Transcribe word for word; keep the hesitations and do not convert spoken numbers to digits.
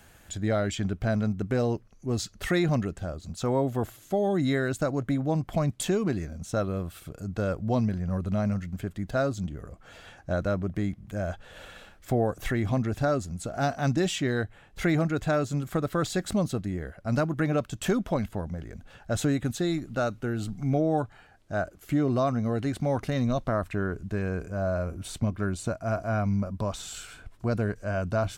to the Irish Independent, the bill was three hundred thousand. So over four years, that would be one point two million instead of the one million or the nine hundred fifty thousand euro. Uh, that would be uh, for three hundred thousand. Uh, and this year, three hundred thousand for the first six months of the year. And that would bring it up to two point four million. Uh, so you can see that there's more Uh, fuel laundering, or at least more cleaning up after the uh, smugglers. Uh, um, but whether uh, that